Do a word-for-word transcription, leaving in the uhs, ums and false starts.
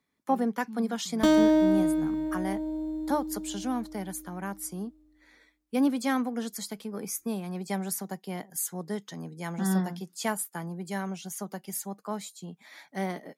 Powiem tak, ponieważ się na tym nie znam, ale to, co przeżyłam w tej restauracji, ja nie wiedziałam w ogóle, że coś takiego istnieje. Ja nie wiedziałam, że są takie słodycze, nie wiedziałam, że mm. są takie ciasta, nie wiedziałam, że są takie słodkości.